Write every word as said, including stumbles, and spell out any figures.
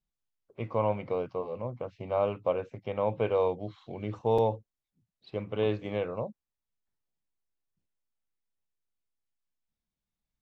económico de todo, ¿no? Que al final parece que no, pero uf, un hijo siempre es dinero, ¿no?